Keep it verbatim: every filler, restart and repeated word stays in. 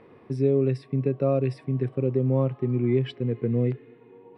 Dumnezeule, Sfinte tare, Sfinte fără de moarte, miluiește-ne pe noi.